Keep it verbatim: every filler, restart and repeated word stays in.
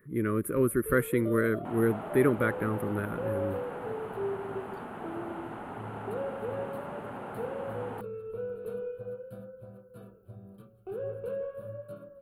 you know, it's always refreshing where where they don't back down from that. And